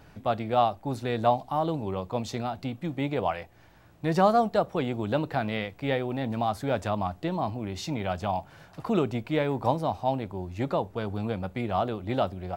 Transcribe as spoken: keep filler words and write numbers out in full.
ပါတီကကိုယ်စားလှယ်လောင်းအားလုံးကိုတော့ကော်မရှင်ကအတည်ပြုပေးခဲ့ပါတယ်။နေကြားဆောင်တပ်ဖွဲ့ရေးကိုလက်မခံတဲ့ K I O နဲ့မြန်မာအစိုးရကြားမှာတင်းမာမှုတွေရှိနေတာကြောင့်အခုလိုဒီ K I O ခေါင်းဆောင်ဟောင်းတွေကိုရွေးကောက်ပွဲဝင်ခွင့်မပေးတာလို့လေ့လာသူတွေက